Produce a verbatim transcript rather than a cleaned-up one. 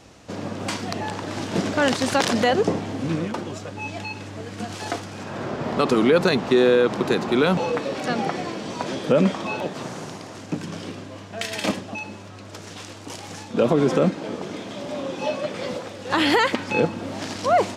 Kanskje starte den? Mm. Naturlig å tenke potetgulle. Sånn. Den? Det er faktisk den. Ja. Oi!